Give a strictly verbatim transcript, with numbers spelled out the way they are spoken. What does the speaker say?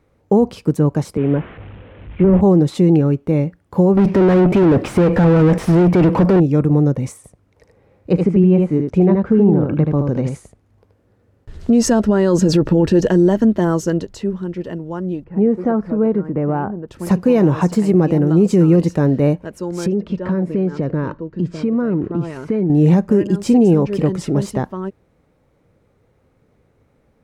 大きく増加しています。両方の州において コービッドナインティーン の規制緩和が続いていることによるものです。エスビーエス ティナ・クイーンのレポートです。New South Wales has reported eleven thousand two hundred one new cases. ニューサウスウェールズでは昨夜のはちじまでのにじゅうよじかんで新規感染者がいちまんせんにひゃくいちにんを記録しました。